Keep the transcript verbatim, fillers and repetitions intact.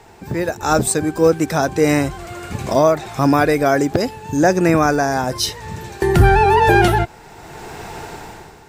फिर आप सभी को दिखाते हैं और हमारे गाड़ी पे लगने वाला है आज।